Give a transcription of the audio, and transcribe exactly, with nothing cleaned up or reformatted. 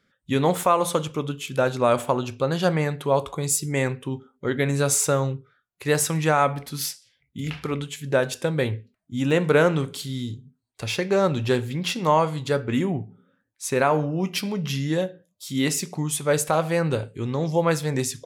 E eu não falo só de produtividade lá, eu falo de planejamento, autoconhecimento, organização, criação de hábitos e produtividade também. E lembrando que tá chegando, dia vinte e nove de abril, será o último dia que esse curso vai estar à venda. Eu não vou mais vender esse